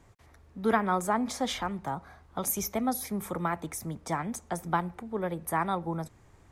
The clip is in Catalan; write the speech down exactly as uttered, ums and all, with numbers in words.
Durant els anys seixanta, els sistemes informàtics mitjans es van popularitzar en algunes.